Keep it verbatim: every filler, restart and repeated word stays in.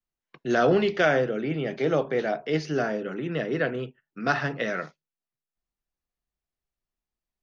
La única aerolínea que lo opera es la aerolínea iraní Mahan Air.